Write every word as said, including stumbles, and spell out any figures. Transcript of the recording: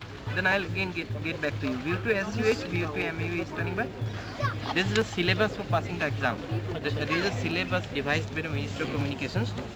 Then I'll again get, get back to you. V O two S U H, V O two M U is standing by. This is the syllabus for passing the exam. This is the syllabus devised by the Ministry of Communications.